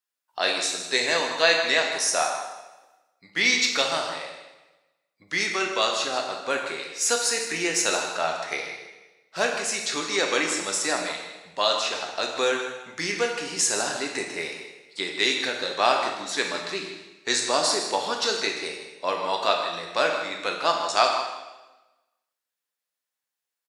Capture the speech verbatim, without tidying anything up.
आइए सुनते हैं उनका एक नया किस्सा। बीज कहां है। बीरबल बादशाह अकबर के सबसे प्रिय सलाहकार थे। हर किसी छोटी या बड़ी समस्या में बादशाह अकबर बीरबल की ही सलाह लेते थे। ये देखकर दरबार के दूसरे मंत्री इस बात से बहुत जलते थे और मौका मिलने पर बीरबल का मजाक